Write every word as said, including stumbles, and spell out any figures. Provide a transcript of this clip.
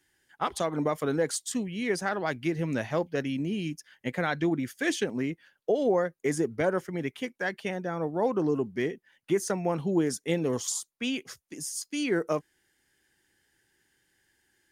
I'm talking about for the next two years, how do I get him the help that he needs? And can I do it efficiently? Or is it better for me to kick that can down the road a little bit, get someone who is in the spe- sphere of